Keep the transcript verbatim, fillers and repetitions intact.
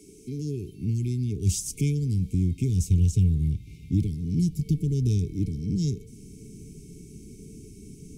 無理に押し付けようなんていう気はさらさらない。いろんなところでいろんな